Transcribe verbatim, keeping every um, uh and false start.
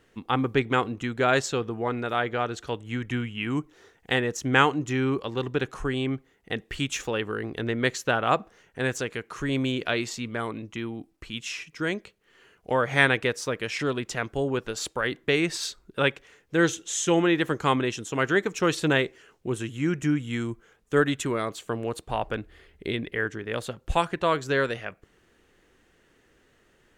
I'm a big Mountain Dew guy, so the one that I got is called You Do You, and it's Mountain Dew, a little bit of cream, and peach flavoring, and they mix that up, and it's like a creamy, icy Mountain Dew peach drink. Or Hannah gets like a Shirley Temple with a Sprite base. Like, there's so many different combinations. So my drink of choice tonight was a You Do You thirty-two ounce from What's Poppin' in Airdrie. They also have pocket dogs there. They have